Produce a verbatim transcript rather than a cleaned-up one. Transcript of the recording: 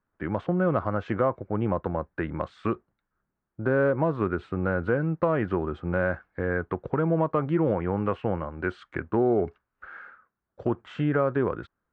っていう、まあ、そんなような話がここにまとまっています。で、まずですね、全体像ですね。えっと、これもまた議論を呼んだそうなんですけど、こちらではです